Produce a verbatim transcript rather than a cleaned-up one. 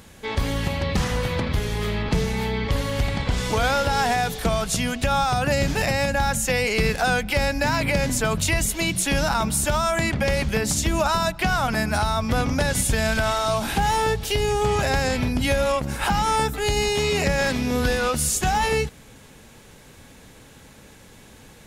Well, I have called you darling, and I say it again and again. So kiss me till I'm sorry, babe, that you are gone and I'm a mess. And I'll hug you and you'll hug me and we'll stay